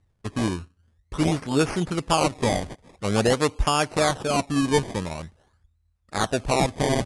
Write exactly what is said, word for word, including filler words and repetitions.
with you. Please listen to the podcast on whatever podcast app you listen on. Apple Podcasts,